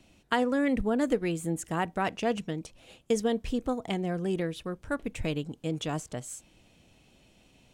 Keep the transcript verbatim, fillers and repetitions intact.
I learned one of the reasons God brought judgment is when people and their leaders were perpetrating injustice.